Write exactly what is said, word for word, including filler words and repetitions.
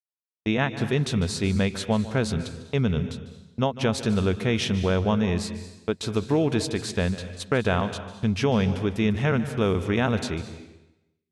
The act of intimacy makes one present, immanent, not just in the location where one is, but to the broadest extent, spread out, conjoined with the inherent flow of reality.